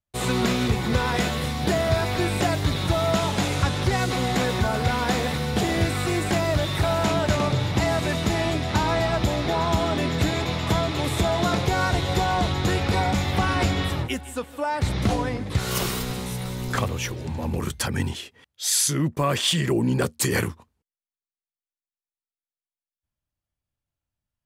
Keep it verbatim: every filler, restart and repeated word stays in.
彼女を守るためにスーパーヒーローになってやる。